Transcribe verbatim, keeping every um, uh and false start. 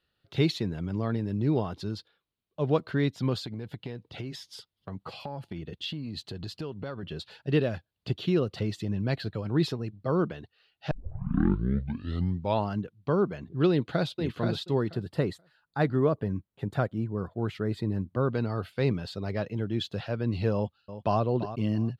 tasting them and learning the nuances of what creates the most significant tastes, from coffee to cheese to distilled beverages. I did a tequila tasting in Mexico, and recently bourbon. Bond bourbon really impressed me from the story to the taste. I grew up in Kentucky, where horse racing and bourbon are famous, and I got introduced to Heaven Hill bottled in